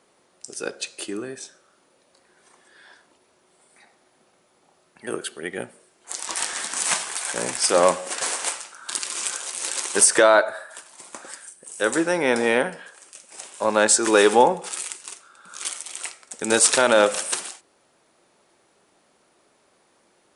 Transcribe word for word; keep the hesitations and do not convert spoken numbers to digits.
Is that chiquiles? It looks pretty good. Okay, so it's got everything in here, all nicely labeled, in this kind of